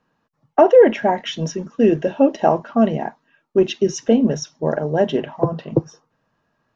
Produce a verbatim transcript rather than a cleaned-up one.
Other attractions include the Hotel Cognac, which is famous for alleged hauntings.